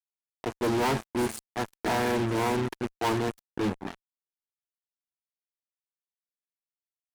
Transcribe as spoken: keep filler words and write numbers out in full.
It will not reach F I non-conformist movement.